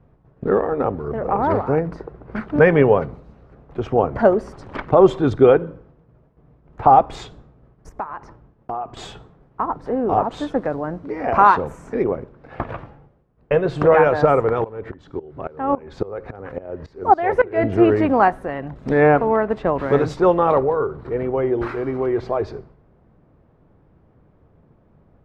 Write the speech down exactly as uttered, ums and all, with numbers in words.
There are a number of there those, are aren't they? Mm-hmm. Name me one. Just one. Post. Post is good. Tops. Spot. Ops. Ops. Ooh, ops, ops is a good one. Yeah. Pots. So, anyway. And this is right outside of an elementary school, by the oh. way, so that kind of adds. Well, there's a good injury. teaching lesson yeah. for the children. But it's still not a word, any way you, any way you slice it.